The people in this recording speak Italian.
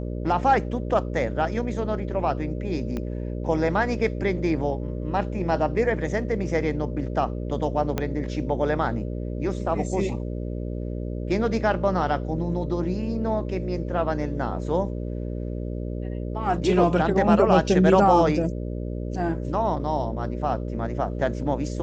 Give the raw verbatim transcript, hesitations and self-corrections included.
la fai tutto a terra. Io mi sono ritrovato in piedi con le mani che prendevo. Martì, ma davvero hai presente miseria e nobiltà? Totò quando prende il cibo con le mani. Io stavo sì, così, sì. pieno di carbonara, con un odorino che mi entrava nel naso. Immagino, perché tante parolacce, però poi eh. no no ma difatti ma difatti anzi mo visto